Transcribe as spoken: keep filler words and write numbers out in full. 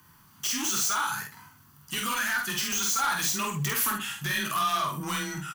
choose a side. You're going to have to choose a side. It's no different than uh, when